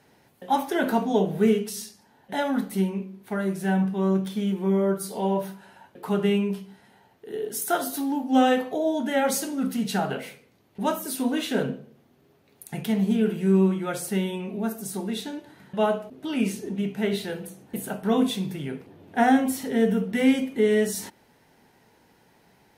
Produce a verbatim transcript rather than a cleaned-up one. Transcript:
After a couple of weeks, everything, for example, keywords of coding, uh, starts to look like all they are similar to each other. What's the solution? I can hear you, you are saying, what's the solution? But please be patient, it's approaching to you. And uh, the date is